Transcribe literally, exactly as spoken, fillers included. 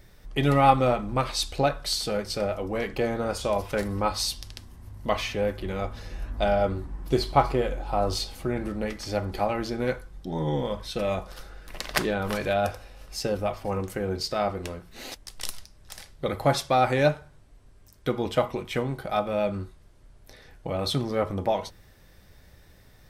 Inner Armour Massplex, so it's a, a weight gainer sort of thing, mass, mass shake, you know. Um, this packet has three hundred eighty-seven calories in it. Whoa, so yeah, I might uh, save that for when I'm feeling starving. Like, got a Quest bar here, double chocolate chunk. I've um, well, as soon as I open the box,